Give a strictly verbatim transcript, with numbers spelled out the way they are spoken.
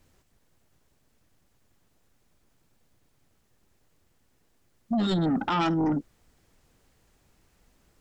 Hımm, anladım.